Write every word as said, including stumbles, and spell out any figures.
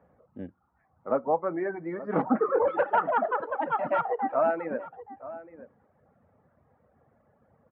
എടാ കോപ്പ നീയൊക്കെ ജീവിച്ചിരുന്നു. അതാണിത് അതാണിത്